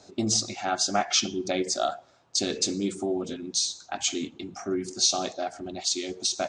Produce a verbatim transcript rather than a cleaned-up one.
instantly have some actionable data to, to move forward and actually improve the site there from an S E O perspective.